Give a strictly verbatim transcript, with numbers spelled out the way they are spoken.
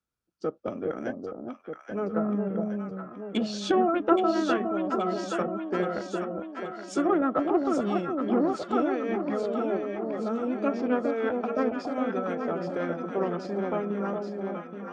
ちゃったんだよね。なんか、一生満たされないこの寂しさって、すごいなんか後によろしくない影響を何かしらで与えてしまうんじゃないかみたいなところが心配になって。